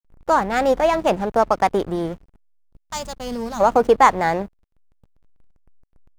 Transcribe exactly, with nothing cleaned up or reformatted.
ก่อนหน้านี้ก็ยังเห็นทำตัวปกติดีใครจะไปรู้หรอว่าเขาคิดแบบนั้น